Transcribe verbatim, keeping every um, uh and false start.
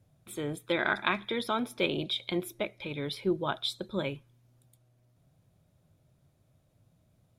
There are actors on stage and spectators who watch the play.